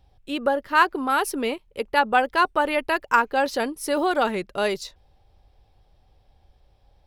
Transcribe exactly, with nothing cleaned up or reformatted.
ई बरखाक मासमे एकटा बड़का पर्यटक आकर्षण सेहो रहैत अछि।